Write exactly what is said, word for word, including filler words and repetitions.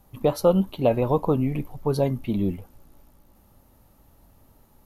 Une personne qui l'avait reconnu lui proposa une pilule.